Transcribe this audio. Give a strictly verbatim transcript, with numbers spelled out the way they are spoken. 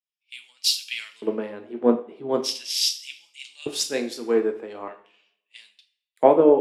He wants to be our little man. He want he wants to. He, he loves things the way that they are. And although